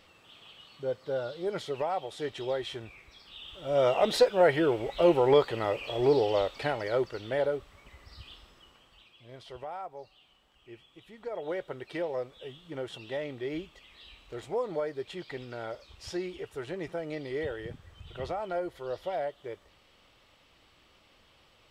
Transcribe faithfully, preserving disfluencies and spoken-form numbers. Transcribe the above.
But uh, in a survival situation, uh, I'm sitting right here overlooking a, a little uh, kind of open meadow. And in survival, if, if you've got a weapon to kill a, a, you know, some game to eat, there's one way that you can uh, see if there's anything in the area, because I know for a fact that